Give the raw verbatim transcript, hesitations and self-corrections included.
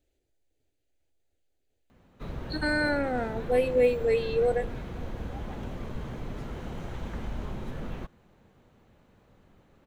हाँ, वही वही वही। और